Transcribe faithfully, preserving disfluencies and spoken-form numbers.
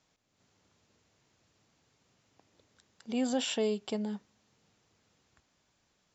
лиза шейкина